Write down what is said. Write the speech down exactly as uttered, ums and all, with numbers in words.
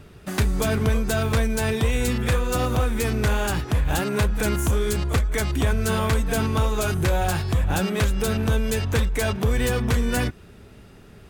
Ты бармен, давай налей белого вина. Она танцует, пока пьяна, ой да молода, а между нами только буря буйна.